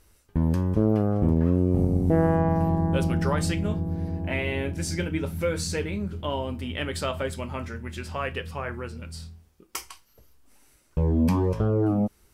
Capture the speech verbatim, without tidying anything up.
There's my dry signal, and this is going to be the first setting on the M X R Phase one hundred, which is high depth, high resonance.